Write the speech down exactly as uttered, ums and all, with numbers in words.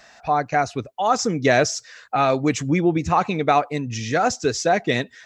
podcast with awesome guests, uh, which we will be talking about in just a second.